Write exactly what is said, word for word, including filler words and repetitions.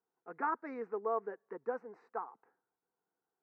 Agape is the love that, that doesn't stop.